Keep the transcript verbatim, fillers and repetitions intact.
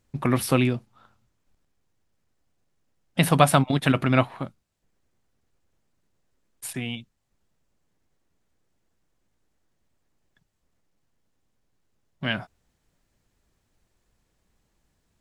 un color sólido. Eso pasa mucho en los primeros juegos. Sí. Bueno,